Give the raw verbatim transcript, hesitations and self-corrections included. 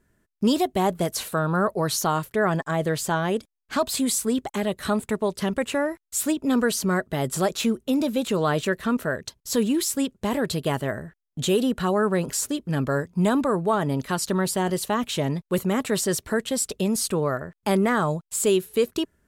Need a bed that's firmer or softer on either side? Helps you sleep at a comfortable temperature? Sleep Number Smart Beds let you individualize your comfort, so you sleep better together. J D Power ranks Sleep Number number one in customer satisfaction with mattresses purchased in-store. And now, save fifty percent